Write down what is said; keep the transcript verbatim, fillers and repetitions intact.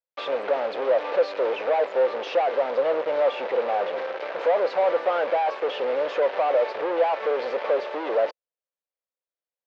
Of guns. We have pistols, rifles, and shotguns, and everything else you could imagine. And for all this hard-to-find bass fishing and inshore products, Buoy Outfitters is a place for you. That's